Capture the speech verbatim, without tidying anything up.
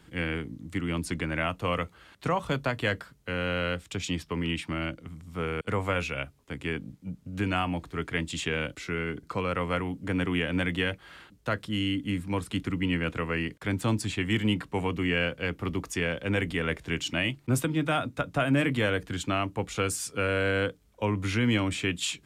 wirujący generator. Trochę tak jak e, wcześniej wspomnieliśmy w rowerze. Takie dynamo, które kręci się przy kole roweru, generuje energię. Tak i, i w morskiej turbinie wiatrowej kręcący się wirnik powoduje e, produkcję energii elektrycznej. Następnie ta, ta, ta energia elektryczna poprzez e, olbrzymią sieć